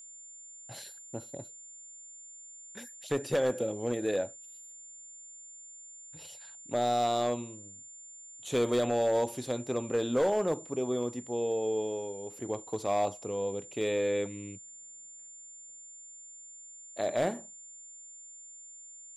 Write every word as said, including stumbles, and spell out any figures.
Effettivamente è una buona idea. Ma mm, cioè, vogliamo offrire solamente l'ombrellone oppure vogliamo tipo offrire qualcos'altro? Perché mm, eh, eh?